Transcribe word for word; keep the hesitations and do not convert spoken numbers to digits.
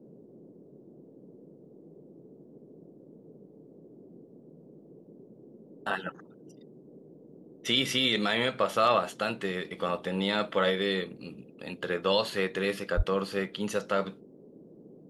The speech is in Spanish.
Ah, no. Sí, sí, a mí me pasaba bastante cuando tenía por ahí de mm, entre doce, trece, catorce, quince hasta